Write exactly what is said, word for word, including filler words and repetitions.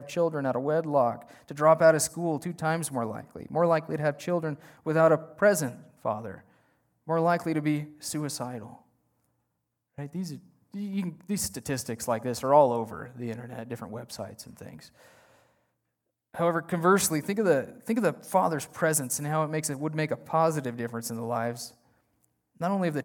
children out of wedlock, to drop out of school two times more likely, more likely to have children without a present father, more likely to be suicidal. Right? These you can, these statistics like this are all over the internet, different websites and things. However, conversely, think of the think of the Father's presence and how it makes it would make a positive difference in the lives, not only of the